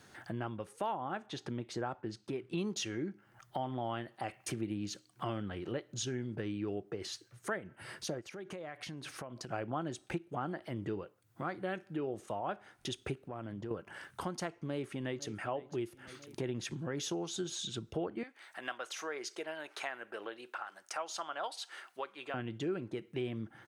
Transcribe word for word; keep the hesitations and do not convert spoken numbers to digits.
And number five, just to mix it up, is get into online activities only. Let Zoom be your best friend. So three key actions from today. One is pick one and do it. Right? You don't have to do all five. Just pick one and do it. Contact me if you need some help with getting some resources to support you. And number three is get an accountability partner. Tell someone else what you're going to do and get them